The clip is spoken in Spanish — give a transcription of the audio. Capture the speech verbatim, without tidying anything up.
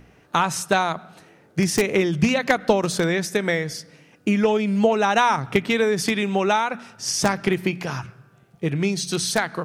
hasta, dice, el día catorce de este mes, y lo inmolará. ¿Qué quiere decir inmolar? Sacrificar. It means to sacrifice.